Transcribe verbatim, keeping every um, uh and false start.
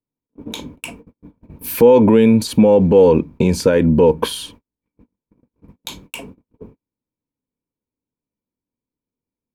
Four green small ball inside box.